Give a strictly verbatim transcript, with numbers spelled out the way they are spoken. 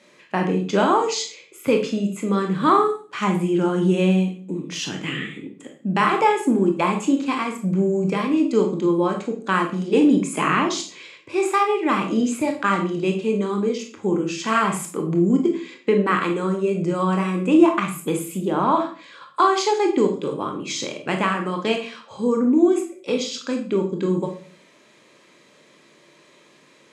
و به جاش سپیتمان‌ها پذیرای اون شدند. بعد از مدتی که از بودن دغدغه‌ها تو قبیله میگذشت، پسر رئیس قبیله که نامش پروشسب بود، به معنای دارنده اسب سیاه، عاشق دغدغه میشه و در واقع هرمز عشق دغدغه